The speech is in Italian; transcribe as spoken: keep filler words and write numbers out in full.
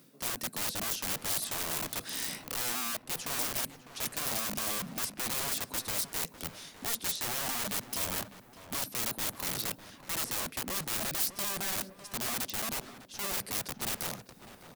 tante cose, non solo per il suo aiuto. E piaciuto cercare di, di spiegare su questo aspetto. Giusto se è un obiettivo, vuoi fare qualcosa. Per esempio, vuoi dare ristoro, stavamo dicendo, sul mercato delle porte.